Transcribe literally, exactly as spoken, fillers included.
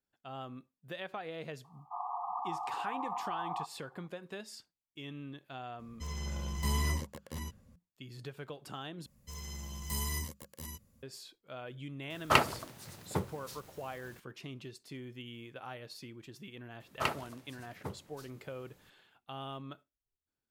Um, the F I A has is kind of trying to circumvent this in um, these difficult times. This uh, unanimous support required for changes to the, the I S C, which is the International F one International Sporting Code. Um,